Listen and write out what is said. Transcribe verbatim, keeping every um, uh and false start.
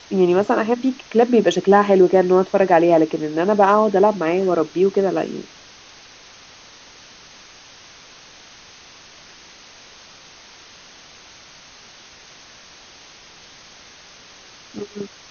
يعني مثلا احيانا في كلاب بيبقى شكلها حلو كده ان انا اتفرج عليها، لكن ان انا بقى اقعد العب معاه واربيه وكده لا يعني.